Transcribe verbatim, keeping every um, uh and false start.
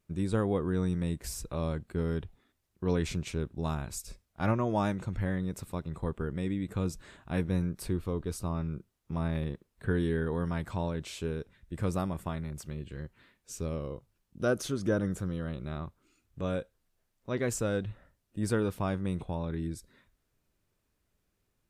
These are what really makes a good relationship last. I don't know why I'm comparing it to fucking corporate. Maybe because I've been too focused on my career or my college shit because I'm a finance major. So that's just getting to me right now. But like I said, these are the five main qualities